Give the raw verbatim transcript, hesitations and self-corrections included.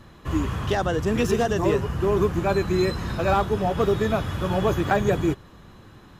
क्या बात है, जिंदगी सिखा देती है, दौड़ धूप सिखा देती है। अगर आपको मोहब्बत होती है ना तो मोहब्बत सिखाई नहीं जाती।